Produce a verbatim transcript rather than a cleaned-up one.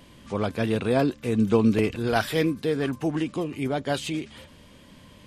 por la calle Real, en donde la gente del público iba casi